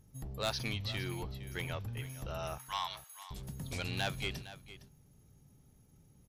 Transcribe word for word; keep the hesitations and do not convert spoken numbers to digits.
will ask me to bring up a uh, ROM. So I'm gonna navigate. navigate.